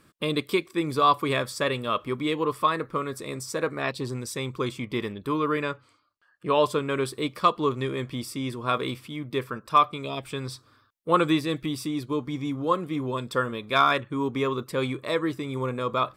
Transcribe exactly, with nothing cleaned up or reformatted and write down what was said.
And to kick things off, we have setting up. You'll be able to find opponents and set up matches in the same place you did in the duel arena. You'll also notice a couple of new N P Cs will have a few different talking options. One of these N P Cs will be the one v one tournament guide, who will be able to tell you everything you want to know about